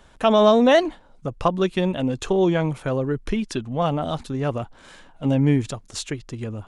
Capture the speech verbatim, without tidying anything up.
"Come along then," the publican and the tall young fellow repeated one after the other, and they moved up the street together.